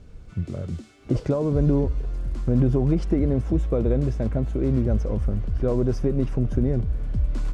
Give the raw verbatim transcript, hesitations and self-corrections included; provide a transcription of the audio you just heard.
und bleiben. Ich glaube, wenn du, wenn du so richtig in dem Fußball drin bist, dann kannst du eh nie ganz aufhören. Ich glaube, das wird nicht funktionieren.